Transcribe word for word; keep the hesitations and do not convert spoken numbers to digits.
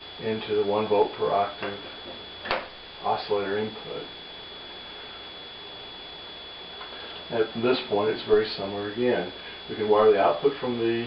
into the one volt per octave oscillator input. At this point, it's very similar again. We can wire the output from the